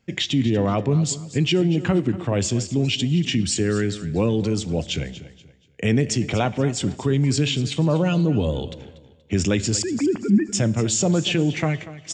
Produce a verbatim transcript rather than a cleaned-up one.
Six studio albums, and during the COVID crisis launched a YouTube series, World is Watching. In it, he collaborates with queer musicians from around the world. His latest tempo summer chill track,